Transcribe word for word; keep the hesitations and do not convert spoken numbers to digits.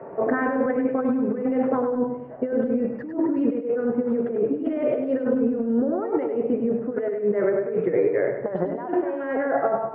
avocado ready for you, bring it home. It'll give you two, three days until you can eat it, and it'll give you more days if you put it in the refrigerator. There's it's just a matter of